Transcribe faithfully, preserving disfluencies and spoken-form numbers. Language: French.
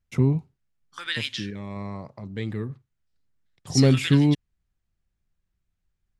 Show, Rebel ça Ridge. c'est un, un banger. C'est Truman Rebel Show, Ridge.